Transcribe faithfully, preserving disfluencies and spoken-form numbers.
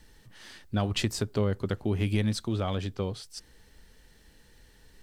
Naučit se to jako takovou hygienickou záležitost.